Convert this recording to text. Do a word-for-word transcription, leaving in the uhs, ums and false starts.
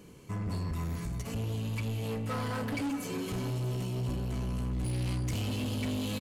Ты погляди.